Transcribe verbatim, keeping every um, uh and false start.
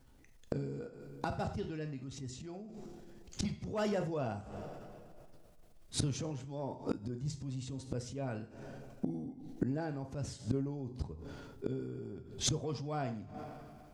euh, à partir de la négociation, qu'il pourra y avoir ce changement de disposition spatiale où l'un en face de l'autre euh, se rejoignent